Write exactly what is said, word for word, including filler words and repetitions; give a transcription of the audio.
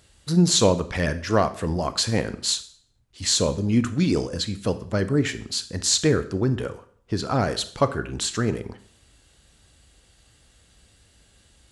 Then saw the pad drop from Locke's hands. He saw the mute wheel as he felt the vibrations and stare at the window, his eyes puckered and straining.